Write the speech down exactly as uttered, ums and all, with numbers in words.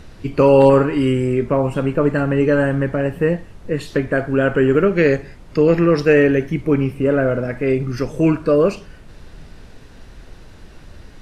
y Thor y vamos, a mí Capitán América también me parece espectacular, pero yo creo que todos los del equipo inicial, la verdad que incluso Hulk, todos